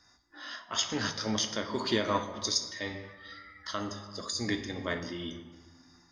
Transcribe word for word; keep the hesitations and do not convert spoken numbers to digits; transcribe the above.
Алтан хатгамалтай хөх ягаан хувцас тань танд зогсон гэдэг нь байна лий.